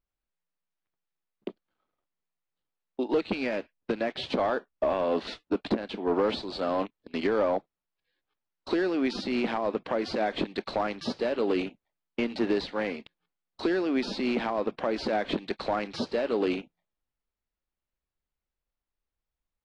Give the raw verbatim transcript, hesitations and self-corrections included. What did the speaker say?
Looking at the next chart of the potential reversal zone in the euro, clearly we see how the price action declined steadily into this range. Clearly we see how the price action declined steadily